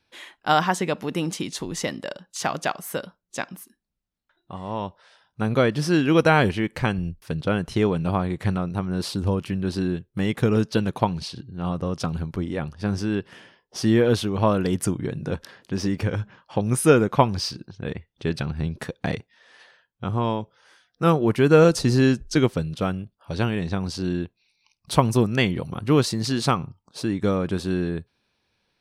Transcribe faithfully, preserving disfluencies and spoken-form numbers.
呃，他是一个不定期出现的小角色这样子。哦，难怪，就是如果大家有去看粉专的贴文的话，可以看到他们的石头菌就是每一颗都是真的矿石，然后都长得很不一样，像是十一月二十五号的雷祖元的就是一颗红色的矿石，对，觉得长得很可爱。然后那我觉得其实这个粉专好像有点像是创作内容嘛，如果形式上是一个就是